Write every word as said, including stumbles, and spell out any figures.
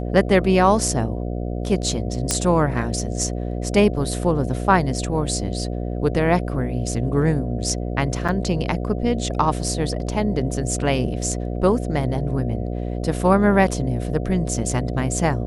Let there be also kitchens and storehouses, stables full of the finest horses, with their equerries and grooms, and hunting equipage, officers, attendants, and slaves, both men and women, to form a retinue for the princess and myself.